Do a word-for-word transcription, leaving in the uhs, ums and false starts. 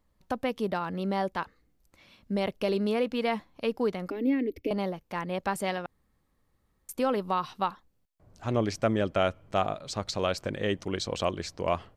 Pegidaan nimeltä. Merkelin mielipide ei kuitenkaan jäänyt kenellekään epäselvä. Se oli vahva. Hän oli sitä mieltä, että saksalaisten ei tulisi osallistua